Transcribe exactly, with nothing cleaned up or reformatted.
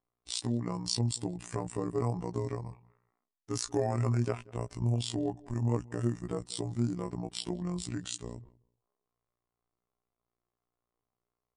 Stolen som stod framför verandadörrarna. Det skar henne i hjärtat när hon såg på det mörka huvudet som vilade mot stolens ryggstöd.